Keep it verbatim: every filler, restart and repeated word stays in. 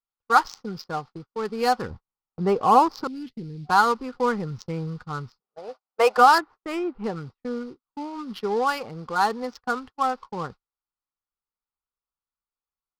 thrust himself before the other, and they all salute him and bow before him, saying constantly, "May God save him, through whom joy and gladness come to our court."